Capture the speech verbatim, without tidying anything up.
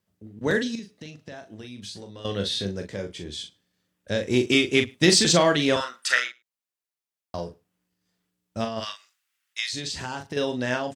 where do you think that leaves Lemonis and the coaches? Uh, if, if this is already on tape, uh, is this Highfield now